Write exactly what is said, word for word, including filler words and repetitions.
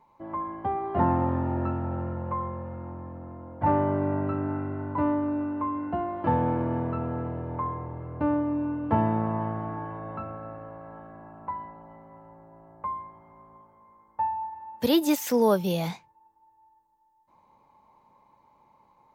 Предисловие.